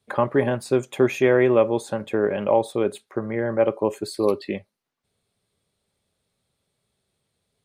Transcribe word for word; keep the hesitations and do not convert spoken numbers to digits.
comprehensive tertiary level center and also its premier medical facility.